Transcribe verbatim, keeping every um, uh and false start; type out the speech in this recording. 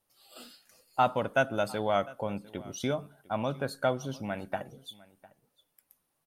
Ha aportat la seva contribució a moltes causes humanitàries.